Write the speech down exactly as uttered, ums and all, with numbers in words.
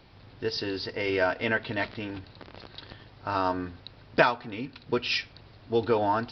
This is a uh, interconnecting um, balcony, which will go on